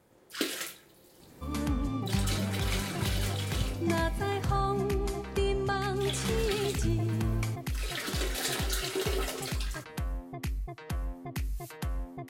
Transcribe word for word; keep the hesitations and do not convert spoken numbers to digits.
那彩虹的梦奇迹。